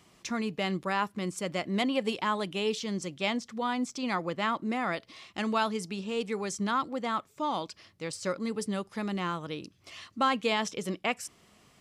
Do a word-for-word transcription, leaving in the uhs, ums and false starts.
Attorney Ben Brafman said that many of the allegations against Weinstein are without merit, and while his behavior was not without fault, there certainly was no criminality. My guest is an ex-